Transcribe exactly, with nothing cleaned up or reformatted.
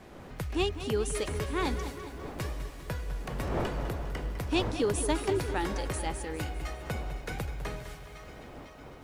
Pick your sixth head. Pick your second front accessory.